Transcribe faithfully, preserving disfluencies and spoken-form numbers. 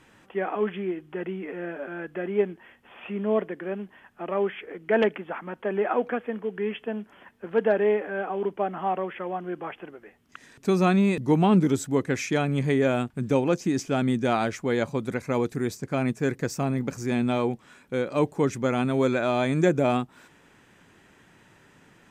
تیا اوجی دری درین سینور دگرن روش گلکی زحمت لی او کسین کو گیشتن و داره اوروپا نها روشوان و باشتر ببه. تو زانی گمان درست بو کشیانی هیا دولتی اسلامی داعش و یا خود رخراو توریستکانی تر کسانک بخزیاناو او کوچبرانه ولا آینده دا